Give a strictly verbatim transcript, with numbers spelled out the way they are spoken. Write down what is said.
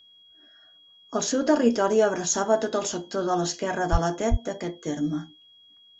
El seu territori abraçava tot el sector de l'esquerra de la Tet d'aquest terme.